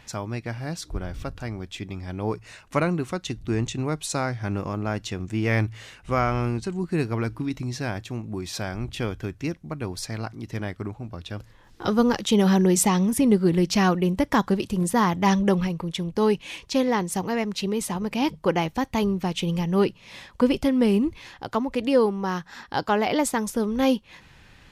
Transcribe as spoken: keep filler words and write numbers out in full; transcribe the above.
sáu mê ga héc của Đài Phát thanh và Truyền hình Hà Nội và đang được phát trực tuyến trên website hanoionline chấm vn. Và rất vui khi được gặp lại quý vị thính giả trong buổi sáng chờ thời tiết bắt đầu se lạnh như thế này, có đúng không Bảo Trâm? Vâng ạ, Truyền động Hà Nội sáng xin được gửi lời chào đến tất cả quý vị thính giả đang đồng hành cùng chúng tôi trên làn sóng ép em chín mươi sáu mê ga héc của Đài Phát thanh và Truyền hình Hà Nội. Quý vị thân mến, có một cái điều mà có lẽ là sáng sớm nay